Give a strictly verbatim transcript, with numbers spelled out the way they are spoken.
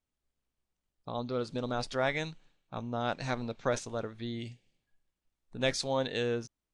All I'm doing is middle mouse dragging. I'm not having to press the letter V. The next one is